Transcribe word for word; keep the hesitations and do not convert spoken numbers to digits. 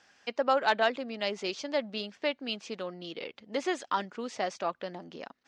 myth about adult immunization that being fit means you don't need it. This is untrue, says Doctor Nangia.